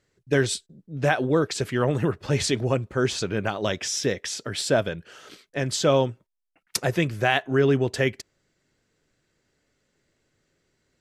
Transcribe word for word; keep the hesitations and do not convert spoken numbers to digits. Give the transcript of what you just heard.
there's that works if you're only replacing one person and not like six or seven. And so I think that really will take